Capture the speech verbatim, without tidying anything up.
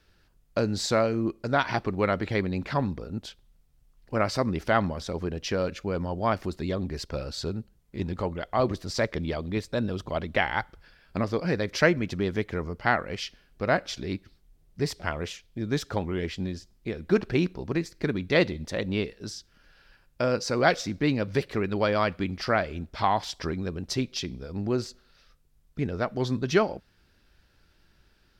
And so, and that happened when I became an incumbent, when I suddenly found myself in a church where my wife was the youngest person in the congregation. I was the second youngest, then there was quite a gap. And I thought, hey, they've trained me to be a vicar of a parish, but actually this parish, this congregation is, you know, good people, but it's going to be dead in ten years. Uh, so actually being a vicar in the way I'd been trained, pastoring them and teaching them was, you know, that wasn't the job.